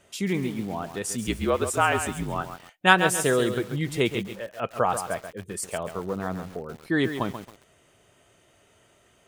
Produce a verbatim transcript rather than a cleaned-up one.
shooting that you want. Does he give you all the size that you want? Not necessarily, but you take a, a prospect of this caliber when they're on the board. Period, point.